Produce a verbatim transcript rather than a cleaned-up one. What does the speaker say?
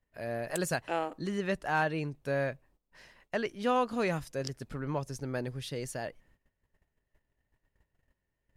Eh, eller så här, ja. livet är inte... Eller jag har ju haft det lite problematiskt när människor säger så här: